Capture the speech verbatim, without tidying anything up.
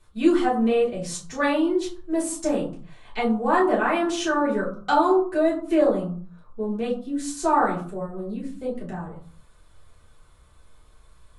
You have made a strange mistake, and one that I am sure your own good feeling will make you sorry for when you think about it.